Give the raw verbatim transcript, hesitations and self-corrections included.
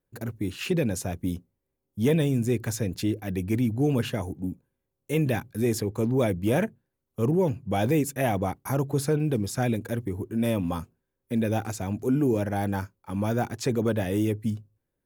ƙarfe shida na safe, yanayin zai kasance a digiri goma sha hudu, inda zai sauka zuwa biyar. Ruwan ba zai tsaya ba har kusan da misalin ƙarfe hudu na yamma, inda za a samu ɓullowar rana, amma za a ci gaba da yayyafi.